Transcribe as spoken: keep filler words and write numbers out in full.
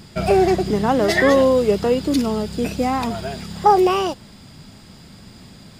Để nó lỡ cô, giờ tôi đi tụi nó chia chia. Hôm nay.